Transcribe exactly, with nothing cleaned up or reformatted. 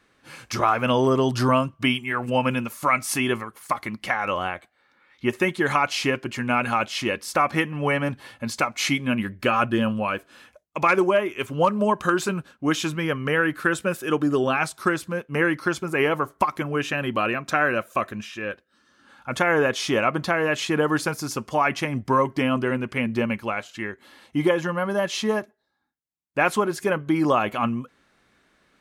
Driving a little drunk, beating your woman in the front seat of her fucking Cadillac. You think you're hot shit, but you're not hot shit. Stop hitting women and stop cheating on your goddamn wife. By the way, if one more person wishes me a Merry Christmas, it'll be the last Christmas, Merry Christmas they ever fucking wish anybody. I'm tired of that fucking shit. I'm tired of that shit. I've been tired of that shit ever since the supply chain broke down during the pandemic last year. You guys remember that shit? That's what it's going to be like on